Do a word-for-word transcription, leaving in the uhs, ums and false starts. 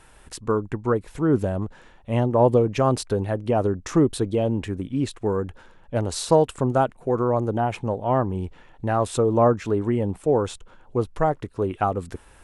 to break through them, and although Johnston had gathered troops again to the eastward, an assault from that quarter on the National Army, now so largely reinforced, was practically out of the